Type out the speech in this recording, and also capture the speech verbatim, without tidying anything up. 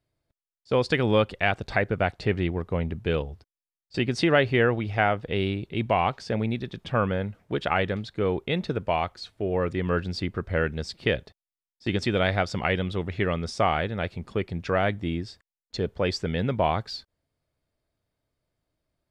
So let's take a look at the type of activity we're going to build. So you can see right here we have a, a box, and we need to determine which items go into the box for the emergency preparedness kit. So you can see that I have some items over here on the side, and I can click and drag these to place them in the box.